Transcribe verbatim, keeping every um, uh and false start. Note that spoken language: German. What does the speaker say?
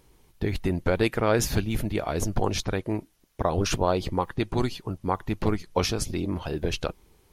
Durch den Berdekreis verliefen die Eisenbahnstrecken Braunschweig–Magdeburg und Magdeburg–Oschersleben–Halberstadt.